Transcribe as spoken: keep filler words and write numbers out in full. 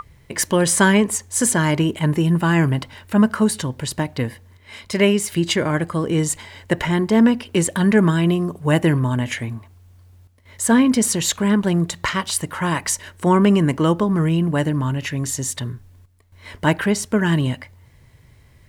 Explore science, society, and the environment from a coastal perspective. Today's feature article is "The Pandemic is Undermining Weather Monitoring." Scientists are scrambling to patch the cracks forming in the global marine weather monitoring system. By Chris Baraniuk.